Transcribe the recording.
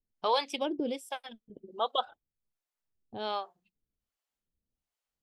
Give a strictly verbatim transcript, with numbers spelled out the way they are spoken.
هو انت برضو لسه المطبخ؟ اه.